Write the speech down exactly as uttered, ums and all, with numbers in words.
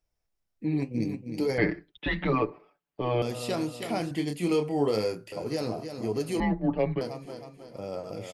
嗯嗯，对，对，这个呃，像看这个俱乐部的条件了，有的俱乐部他们呃